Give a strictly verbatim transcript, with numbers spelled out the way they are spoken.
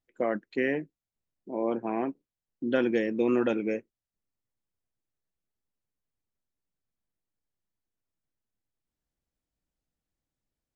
काट के, और हाँ डल गए, दोनों डल गए।